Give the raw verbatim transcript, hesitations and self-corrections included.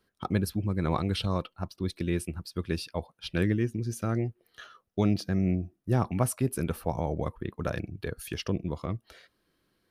habe mir das Buch mal genauer angeschaut, habe es durchgelesen, habe es wirklich auch schnell gelesen, muss ich sagen. Und ähm, ja, um was geht es in der four hour Workweek oder in der Vier-Stunden-Woche?